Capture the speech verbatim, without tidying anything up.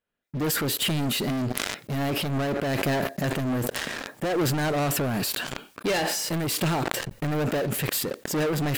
this was changed, and, and I came right back at, at them with, that was not authorized. Yes. And they stopped, and they went back and fixed it. So that was my